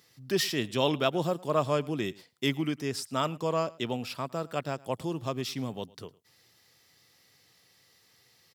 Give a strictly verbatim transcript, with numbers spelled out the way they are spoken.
উদ্দেশ্যে জল ব্যবহার করা হয় বলে এগুলিতে স্নান করা এবং সাঁতার কাটা কঠোরভাবে সীমাবদ্ধ।